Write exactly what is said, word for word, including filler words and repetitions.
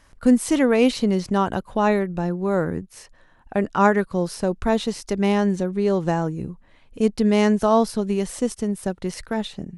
Consideration is not acquired by words. An article so precious demands a real value. It demands also the assistance of discretion.